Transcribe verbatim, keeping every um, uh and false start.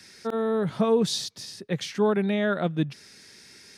host extraordinaire of the